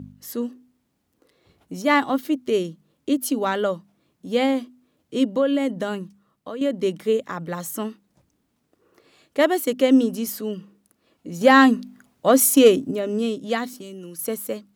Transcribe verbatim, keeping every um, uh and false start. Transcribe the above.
Su ja ofite itiwalor ye iboledan oye degré ablason kebeseke midi su ja osie yamie yafienu sese